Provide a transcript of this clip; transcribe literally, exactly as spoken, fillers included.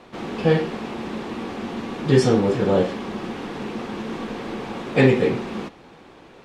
Okay? Do something with your life. Anything.